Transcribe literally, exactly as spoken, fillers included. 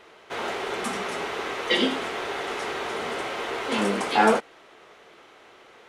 In, out.